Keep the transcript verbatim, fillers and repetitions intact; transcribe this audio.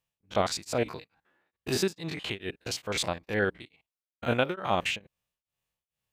doxycycline. This is indicated as first-line therapy. Another option